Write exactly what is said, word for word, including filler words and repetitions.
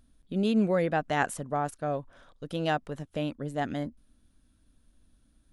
"You needn't worry about that," said Roscoe, looking up with a faint resentment.